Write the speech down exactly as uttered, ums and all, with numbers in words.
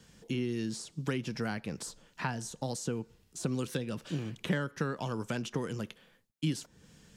is Rage of Dragons. Has also similar thing of mm. character on a revenge story and like is